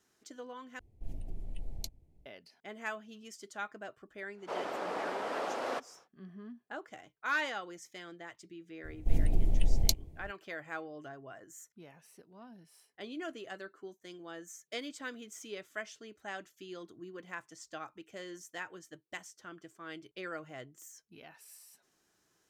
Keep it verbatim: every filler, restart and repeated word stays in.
to the Longhouse Ed. And how he used to talk about preparing the dead for burial rituals? Mm-hmm. Okay. I always found that to be very, very interesting. I don't care how old I was. Yes, it was. And you know, the other cool thing was, anytime he'd see a freshly plowed field, we would have to stop because that was the best time to find arrowheads. Yes.